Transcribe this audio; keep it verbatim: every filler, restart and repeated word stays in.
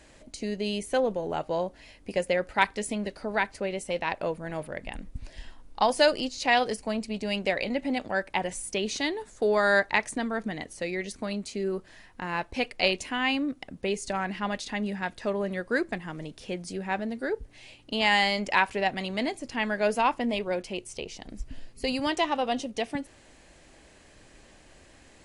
to the syllable level because they're practicing the correct way to say that over and over again. Also, each child is going to be doing their independent work at a station for X number of minutes. So you're just going to uh, pick a time based on how much time you have total in your group and how many kids you have in the group. And after that many minutes, a timer goes off and they rotate stations. So you want to have a bunch of different